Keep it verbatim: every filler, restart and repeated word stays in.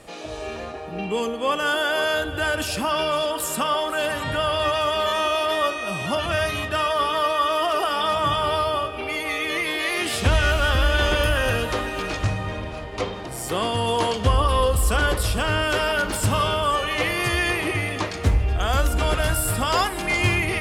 بلبلن در شاخسار گل هویدا میشد زاغ با صد شمساری از گلستان می